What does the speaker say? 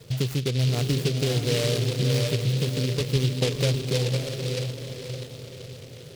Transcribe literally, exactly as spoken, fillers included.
Ste si keď nám napíšete, že nie ste si vypočuli v podcaste